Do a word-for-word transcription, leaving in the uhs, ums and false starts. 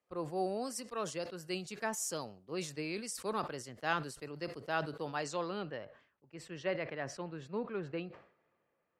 aprovou onze projetos de indicação. Dois deles foram apresentados pelo deputado Tomás Holanda, o que sugere a criação dos núcleos de